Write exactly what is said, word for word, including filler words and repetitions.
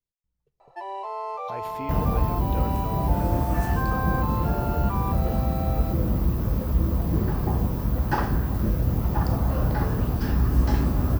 I feel I have done no